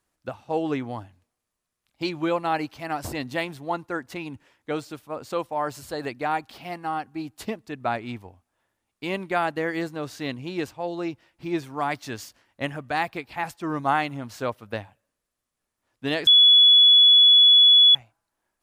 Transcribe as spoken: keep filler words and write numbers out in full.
the Holy One. He will not, he cannot sin. James one thirteen goes to, so far as to say that God cannot be tempted by evil. In God there is no sin. He is holy, He is righteous. And Habakkuk has to remind himself of that. The next